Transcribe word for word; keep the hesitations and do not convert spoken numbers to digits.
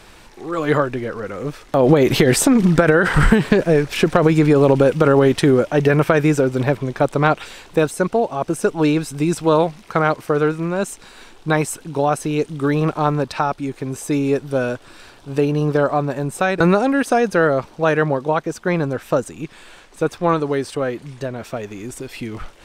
really hard to get rid of. Oh wait, here's some better. I should probably give you a little bit better way to identify these other than having to cut them out. They have simple opposite leaves. These will come out further than this. Nice glossy green on the top. You can see the veining there on the inside. And the undersides are a lighter, more glaucous green, and they're fuzzy. So that's one of the ways to identify these if you